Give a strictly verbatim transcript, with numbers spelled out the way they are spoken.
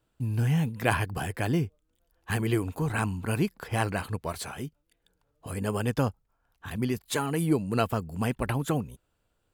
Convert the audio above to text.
नयाँ ग्राहक भएकाले, हामीले उनको राम्ररी ख्याल राख्नुपर्छ है, होइन भने त हामीले चाँडै यो मुनाफा गुमाइपठाउँछौँ नि।